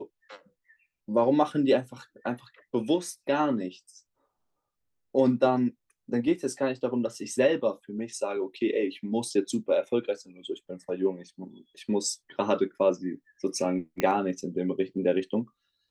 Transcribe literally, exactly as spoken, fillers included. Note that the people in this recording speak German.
warum machen die einfach, einfach bewusst gar nichts? Und dann, dann geht es jetzt gar nicht darum, dass ich selber für mich sage, okay, ey, ich muss jetzt super erfolgreich sein oder so, ich bin voll jung, ich, ich muss gerade quasi sozusagen gar nichts in, dem, in der Richtung,